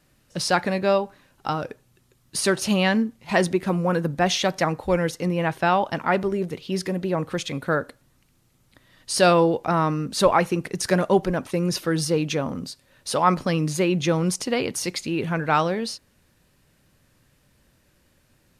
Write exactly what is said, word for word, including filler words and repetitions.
a second ago, uh, Surtain has become one of the best shutdown corners in the N F L, and I believe that he's going to be on Christian Kirk. So, um, so I think it's going to open up things for Zay Jones. So I'm playing Zay Jones today at six thousand eight hundred dollars.